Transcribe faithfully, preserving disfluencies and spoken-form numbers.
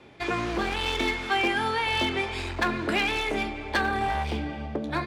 I'm waiting for you, baby. I'm crazy. Oh yeah. I'm